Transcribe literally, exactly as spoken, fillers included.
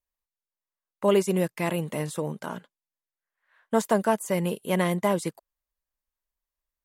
Poliisi nyökkää Rinteen suuntaan. Nostan katseeni ja näen täysi